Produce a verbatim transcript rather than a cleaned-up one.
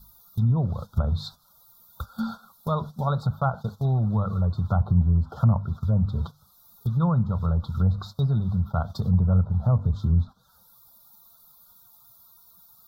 in your workplace? Well, while it's a fact that all work-related back injuries cannot be prevented, ignoring job-related risks is a leading factor in developing health issues